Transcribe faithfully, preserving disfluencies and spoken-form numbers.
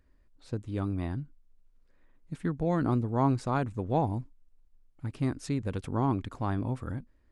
said the young man. "If you're born on the wrong side of the wall, I can't see that it's wrong to climb over it."